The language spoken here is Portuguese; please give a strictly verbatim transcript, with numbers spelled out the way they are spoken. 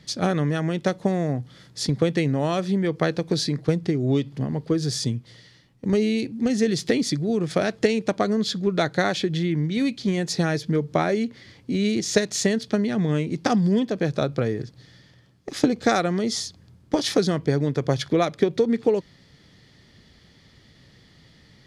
Ah, não, minha mãe está com cinquenta e nove e meu pai está com cinquenta e oito, uma coisa assim. Mas, mas eles têm seguro? Eu falei, ah, tem, está pagando o seguro da Caixa de mil e quinhentos reais para meu pai e setecentos para minha mãe. E está muito apertado para eles. Eu falei, cara, mas posso te fazer uma pergunta particular? Porque eu estou me colocando...